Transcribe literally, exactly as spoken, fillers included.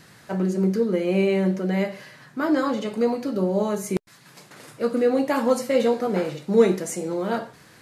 metabolismo muito lento, né? Mas não, gente, eu comia muito doce. Eu comia muito arroz e feijão também, gente. Muito, assim, não era...